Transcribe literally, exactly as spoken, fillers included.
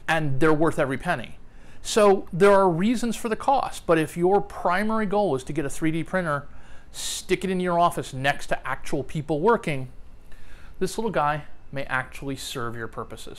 and they're worth every penny. So there are reasons for the cost, but if your primary goal is to get a three D printer, stick it in your office next to actual people working, this little guy may actually serve your purposes.